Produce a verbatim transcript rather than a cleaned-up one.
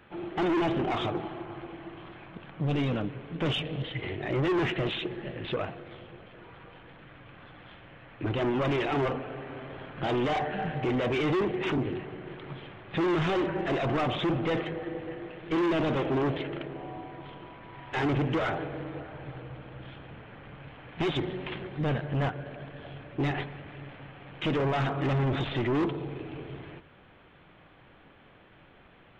أم أناس آخرون ولي الأمر بس إذا ما احتاج سؤال ما دام ولي الأمر قال لا إلا بإذن الحمد لله. ثم هل الأبواب سدت إلا باب القنوت يعني في الدعاء يجب؟ لا لا لا لا تدعو الله لهم في السجود